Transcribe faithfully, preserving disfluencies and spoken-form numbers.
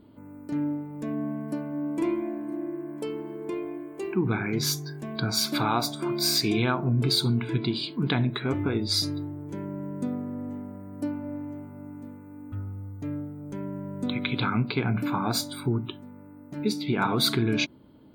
Du weißt, dass Fastfood sehr ungesund für dich und deinen Körper ist. Der Gedanke an Fastfood ist wie ausgelöscht.